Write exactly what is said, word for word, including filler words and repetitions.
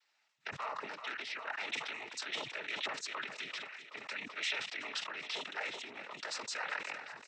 Wir brauchen natürlich Übereinstimmung zwischen der Wirtschaftspolitik und den beschäftigungspolitischen Leitlinien und der Sozialagenda.